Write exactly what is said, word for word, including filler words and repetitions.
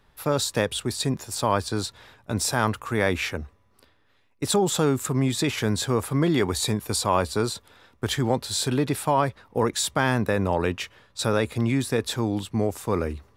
first steps with synthesizers and sound creation. It's also for musicians who are familiar with synthesizers but who want to solidify or expand their knowledge so they can use their tools more fully.